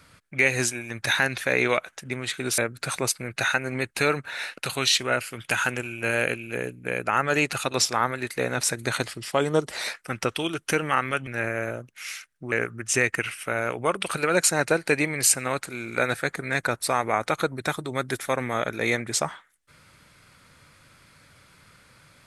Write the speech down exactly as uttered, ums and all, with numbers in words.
جاهز للامتحان في اي وقت. دي مشكلة. بتخلص من امتحان الميد تيرم، تخش بقى في امتحان ال- ال- ال- العملي، تخلص العملي تلاقي نفسك داخل في الفاينل. فانت طول الترم عمال آه، بتذاكر. ف... وبرضه خلي بالك سنة تالتة دي من السنوات اللي انا فاكر انها كانت صعبة. اعتقد بتاخدوا مادة فارما الايام دي، صح؟